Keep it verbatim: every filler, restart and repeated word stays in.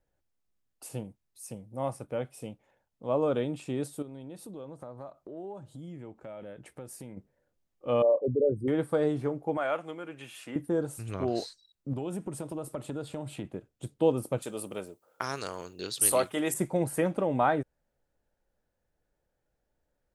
Sim, sim. Nossa, pior que sim. Valorant, isso no início do ano tava horrível, cara. Tipo assim, ah, o Brasil ele foi a região com o maior número de cheaters. Tipo, Nossa. doze por cento das partidas tinham cheater. De todas as partidas do Brasil. Ah, não, Deus me Só livre. que eles se concentram mais.